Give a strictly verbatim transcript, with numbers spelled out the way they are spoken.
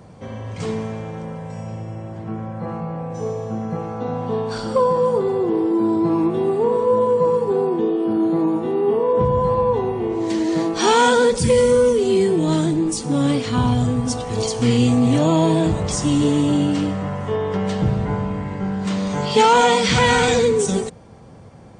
How do you want my hand between your teeth? Your hands are